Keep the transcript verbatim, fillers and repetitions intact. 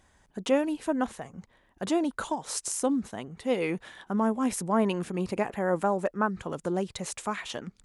A journey for nothing. A journey costs something, too, and my wife's whining for me to get her a velvet mantle of the latest fashion.